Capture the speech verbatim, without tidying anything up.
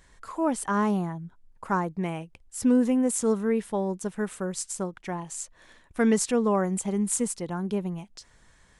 "Course I am," cried Meg, smoothing the silvery folds of her first silk dress, for Mister Lawrence had insisted on giving it.